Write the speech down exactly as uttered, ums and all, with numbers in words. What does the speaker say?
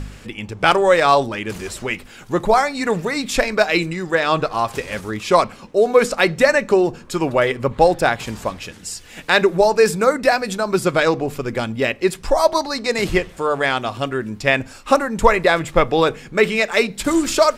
into Battle Royale later this week, requiring you to rechamber a new round after every shot, almost identical to the way the bolt action functions. And while there's no damage numbers available for the gun yet, it's probably going to hit for around one hundred ten, one hundred twenty damage per bullet, making it a two-shot